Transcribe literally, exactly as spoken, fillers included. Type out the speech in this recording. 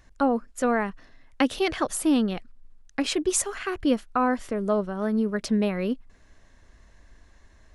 Oh, Zora, I can't help saying it. I should be so happy if Arthur Lovell and you were to marry.